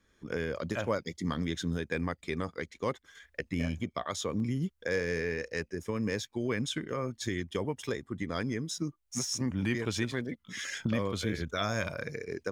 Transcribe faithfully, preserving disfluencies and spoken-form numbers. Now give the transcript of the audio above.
Øh, og det ja. tror jeg, at rigtig mange virksomheder i Danmark kender rigtig godt, at det ja. ikke bare sådan lige øh, at få en masse gode ansøgere til et jobopslag på din egen hjemmeside. Lige præcis. Lige præcis. Og, øh, der, er, der